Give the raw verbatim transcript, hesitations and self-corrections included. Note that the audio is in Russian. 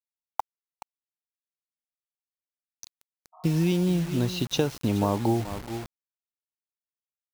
Извини, но сейчас не могу.